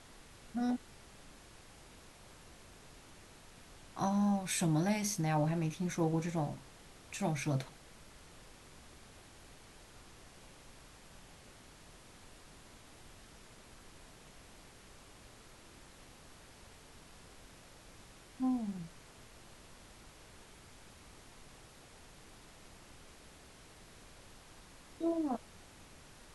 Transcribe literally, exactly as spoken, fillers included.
嗯，哦，什么类型的呀？我还没听说过这种这种社团。嗯，嗯